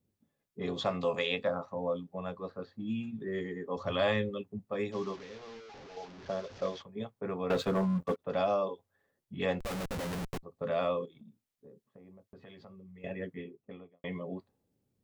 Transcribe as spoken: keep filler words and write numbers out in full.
eh, usando becas o alguna cosa así, eh, ojalá en algún país europeo o quizás en Estados Unidos, pero por hacer un doctorado y eventualmente también un doctorado y eh, seguirme especializando en mi área, que, que es lo que a mí me gusta.